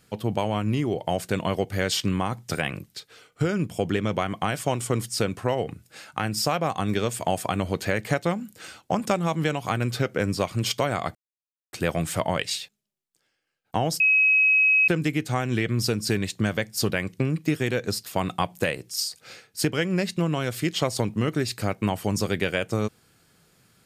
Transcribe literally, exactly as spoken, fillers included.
Autobauer N I O auf den europäischen Markt drängt. Hüllenprobleme beim iPhone fünfzehn Pro. Ein Cyberangriff auf eine Hotelkette. Und dann haben wir noch einen Tipp in Sachen Steuererklärung für euch. Aus dem digitalen Leben sind sie nicht mehr wegzudenken. Die Rede ist von Updates. Sie bringen nicht nur neue Features und Möglichkeiten auf unsere Geräte,